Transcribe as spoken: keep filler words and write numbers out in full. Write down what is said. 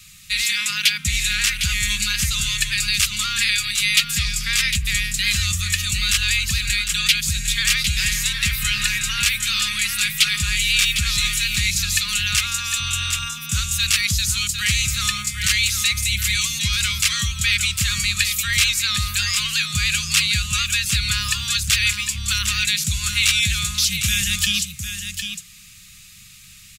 She better keep, better keep.